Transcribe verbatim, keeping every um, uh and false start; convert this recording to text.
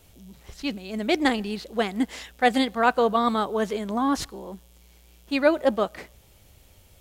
excuse me, in the mid nineties, when President Barack Obama was in law school, he wrote a book